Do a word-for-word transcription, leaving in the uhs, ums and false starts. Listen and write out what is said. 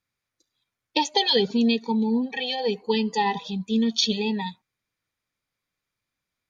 Esto lo define como un río de cuenca argentino-chilena.